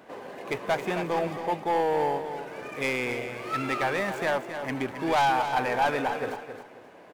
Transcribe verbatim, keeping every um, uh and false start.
que está siendo un poco eh, en decadencia en virtud a, a la edad de las, de las